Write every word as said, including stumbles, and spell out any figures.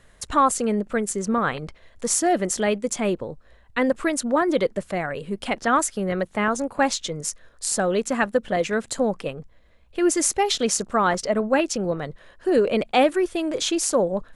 passing in the prince's mind, the servants laid the table, and the prince wondered at the fairy who kept asking them a thousand questions solely to have the pleasure of talking. He was especially surprised at a waiting woman who, in everything that she saw,